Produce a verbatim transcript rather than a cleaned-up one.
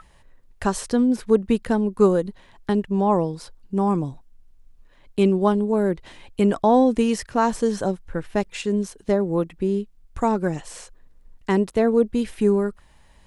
Customs would become good and morals normal. In one word, in all these classes of perfections there would be progress, and there would be fewer